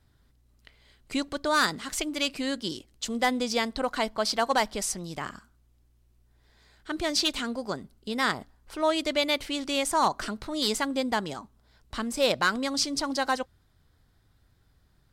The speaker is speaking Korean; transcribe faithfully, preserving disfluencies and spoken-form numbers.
교육부 또한 학생들의 교육이 중단되지 않도록 할 것이라고 밝혔습니다. 한편 시 당국은 이날 플로이드 베넷 필드에서 강풍이 예상된다며 밤새 망명 신청자 가족